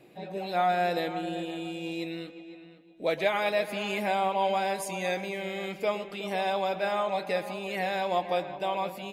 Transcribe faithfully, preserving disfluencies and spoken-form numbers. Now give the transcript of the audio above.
العالمين وجعل فيها رواسي من فوقها وبارك فيها وقدر فيها